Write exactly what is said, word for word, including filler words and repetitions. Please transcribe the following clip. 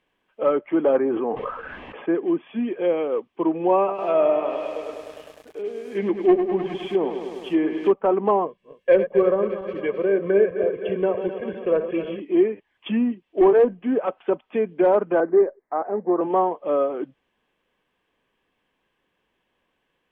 euh, que la raison. C'est aussi euh, pour moi euh, une opposition qui est totalement incohérente, il est vrai, mais euh, qui n'a aucune stratégie et qui aurait dû accepter d'aller à un gouvernement euh,